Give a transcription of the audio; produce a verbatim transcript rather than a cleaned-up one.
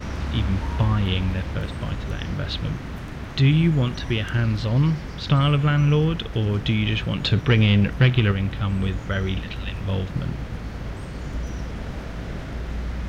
even buying their first buy-to-let investment. Do you want to be a hands-on style of landlord, or do you just want to bring in regular income with very little involvement?